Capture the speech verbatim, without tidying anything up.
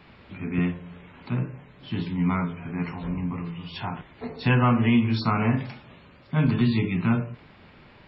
Pepe, just me, my Pepe, from Nimble to Chat. Said I'm reading to Sane, and the Digita.